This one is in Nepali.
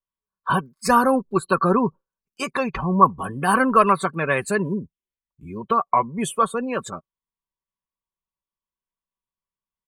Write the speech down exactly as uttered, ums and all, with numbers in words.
हजारौं पुस्तकहरू एकै ठाउँमा भण्डारण गर्न सक्ने रहेछ नि। यो त अविश्वसनीय छ।